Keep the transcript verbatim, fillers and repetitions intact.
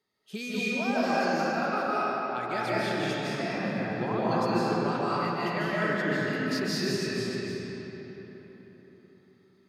He was! I guess we should expand as long as the robot and carriers are consistent.